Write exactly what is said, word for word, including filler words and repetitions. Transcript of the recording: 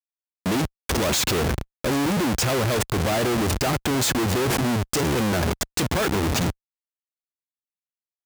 PlushCare, a leading telehealth provider with doctors who are there for you day and night to partner with you